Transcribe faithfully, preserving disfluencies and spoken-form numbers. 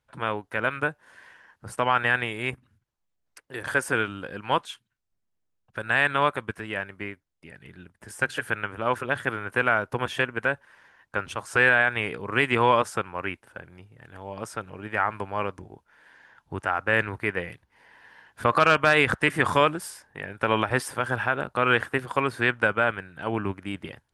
والكلام ده. بس طبعا يعني ايه، خسر ال- الماتش. فالنهاية ان هو كان بت يعني بي يعني اللي بتستكشف ان في الاول وفي الاخر ان طلع توماس شيلبي ده كان شخصية يعني اوريدي هو اصلا مريض، فاهمني؟ يعني هو اصلا اوريدي عنده مرض و... وتعبان وكده يعني. فقرر بقى يختفي خالص، يعني انت لو لاحظت في اخر حلقة قرر يختفي خالص ويبدأ بقى من اول وجديد يعني.